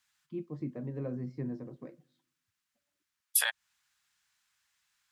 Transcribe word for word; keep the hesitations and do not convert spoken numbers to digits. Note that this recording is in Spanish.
equipos y también de las decisiones de los dueños. Sí.